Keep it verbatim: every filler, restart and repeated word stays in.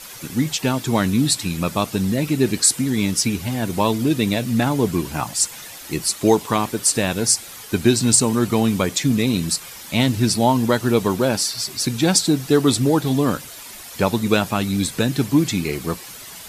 reached out to our news team about the negative experience he had while living at Malibu House, its for-profit status, the business owner going by two names, and his long record of arrests suggested there was more to learn. W F I U's Benta Boutier reported.